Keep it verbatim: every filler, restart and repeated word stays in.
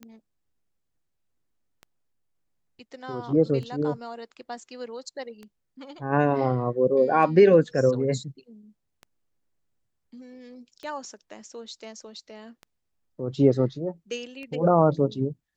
हम्म, इतना सोचिए मिलना सोचिए। काम है औरत के पास कि वो रोज करेगी। हाँ वो रोज, आप भी हम्म, रोज करोगे। सोचती हूँ। हम्म, क्या हो सकता है, सोचते हैं सोचते हैं। सोचिए सोचिए, डेली डे थोड़ा और सोचिए।